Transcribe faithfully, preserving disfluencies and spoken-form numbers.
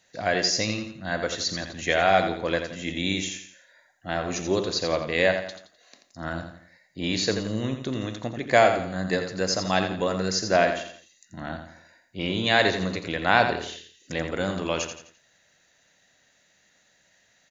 áreas sem né, abastecimento de água, coleta de lixo, né, o esgoto a céu aberto, né, e isso é muito, muito complicado né, dentro dessa malha urbana da cidade. Né, e em áreas muito inclinadas, lembrando, lógico,